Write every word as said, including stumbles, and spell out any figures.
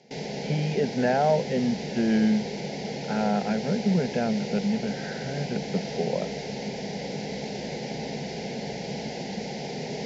He is now into, uh, I wrote the word down because I'd never heard it before.